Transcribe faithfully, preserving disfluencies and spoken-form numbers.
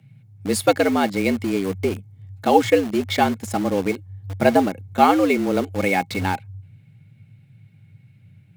விஸ்வகர்மா ஜெயந்தியையொட்டி கௌஷல் தீக்ஷாந்த் சமரோவில் பிரதமர் காணொலி மூலம் உரையாற்றினார்.